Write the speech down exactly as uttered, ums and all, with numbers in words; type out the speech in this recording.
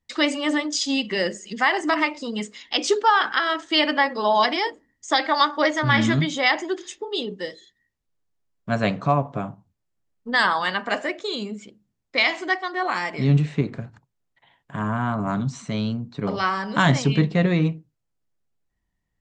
de coisinhas antigas, em várias barraquinhas. É tipo a, a Feira da Glória, só que é uma coisa mais de Hum. objeto do que de comida. Mas é em Copa? Não, é na Praça quinze, perto da E Candelária, onde fica? Ah, lá no centro. lá no Ah, eu super centro. quero ir.